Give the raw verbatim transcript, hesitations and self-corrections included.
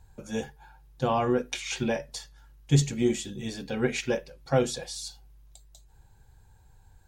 The Dirichlet distribution is a Dirichlet process.